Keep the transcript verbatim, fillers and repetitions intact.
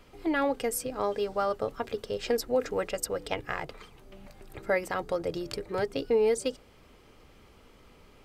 And now we can see all the available applications, which widgets we can add. For example, the YouTube Music,